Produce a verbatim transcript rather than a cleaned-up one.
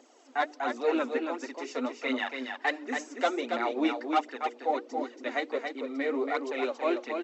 act as well as the Constitution of Kenya. And this is coming a week after the court, the High Court in Meru actually halted